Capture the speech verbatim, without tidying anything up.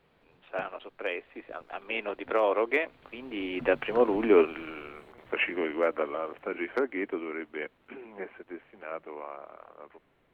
saranno soppressi a meno di proroghe, quindi dal primo luglio il fascicolo che riguarda la strage di Falghetto dovrebbe essere destinato a